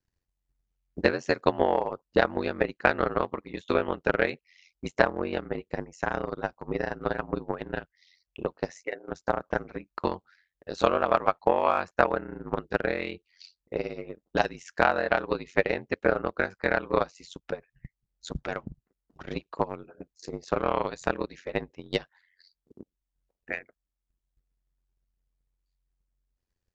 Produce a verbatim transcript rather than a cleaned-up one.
Debe ser como ya muy americano, ¿no? Porque yo estuve en Monterrey y estaba muy americanizado, la comida no era muy buena, lo que hacían no estaba tan rico, eh, solo la barbacoa estaba en Monterrey, eh, la discada era algo diferente, pero no creas que era algo así súper, súper rico, la- sí, solo es algo diferente y ya. Pero